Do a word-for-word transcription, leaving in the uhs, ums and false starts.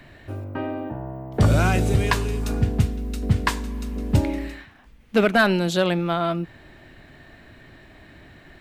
Dobar dan, želim